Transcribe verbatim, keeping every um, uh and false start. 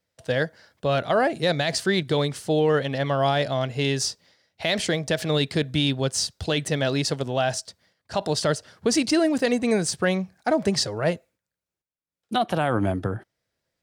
there. But all right, yeah, Max Fried going for an M R I on his hamstring definitely could be what's plagued him at least over the last couple of starts. Was he dealing with anything in the spring? I don't think so, right? Not that I remember.